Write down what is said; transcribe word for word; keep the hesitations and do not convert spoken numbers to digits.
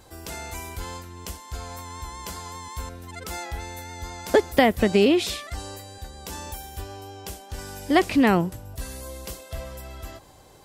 Uttar Pradesh, Lucknow.